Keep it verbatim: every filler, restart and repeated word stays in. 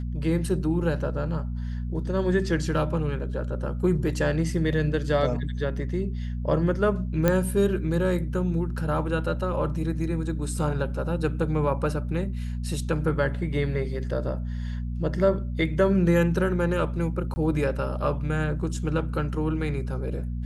Game से दूर रहता था ना, उतना मुझे चिड़चिड़ापन होने लग जाता था, कोई बेचैनी सी मेरे अंदर हाँ जागने लग जाती थी। और मतलब मैं फिर मेरा एकदम मूड खराब हो जाता था और धीरे धीरे मुझे गुस्सा आने लगता था, जब तक मैं वापस अपने सिस्टम पे बैठ के गेम नहीं खेलता था। मतलब एकदम नियंत्रण मैंने अपने ऊपर खो दिया था, अब मैं कुछ मतलब कंट्रोल में ही नहीं था मेरे।